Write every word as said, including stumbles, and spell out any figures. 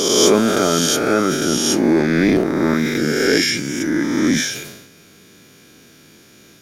Sometimes happiness will mean